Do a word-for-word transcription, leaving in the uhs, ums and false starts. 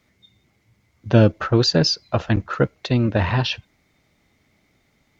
The process of encrypting the hash